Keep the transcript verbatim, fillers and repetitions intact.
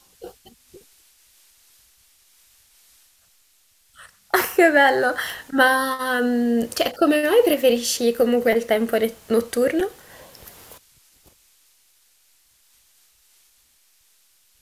Ah, che bello! Ma, mhmm, cioè come mai preferisci comunque il tempo ne notturno?